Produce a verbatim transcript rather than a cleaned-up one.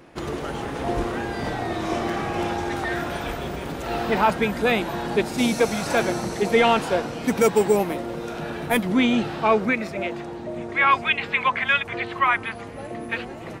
It has been claimed that C W seven is the answer to global warming. And we are witnessing it. We are witnessing what can only be described as, as